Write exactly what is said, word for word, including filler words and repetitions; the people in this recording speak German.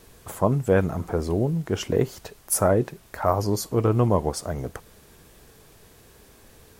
Davon werden an Person, Geschlecht, Zeit, Kasus oder Numerus eingetragen.